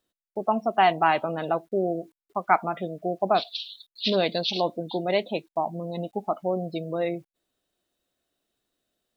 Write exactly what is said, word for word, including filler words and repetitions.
กูต้องสแตนบายตรงนั้นแล้วกูพอกลับมาถึงกูก็แบบเหนื่อยจนสลบจนกูไม่ได้เทคบอกมึงอันนี้กูขอโทษจริงๆเว้ย